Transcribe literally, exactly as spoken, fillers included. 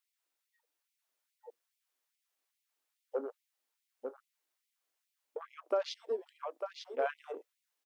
Evet, evet. Hatta şey de biliyor, hatta şey yani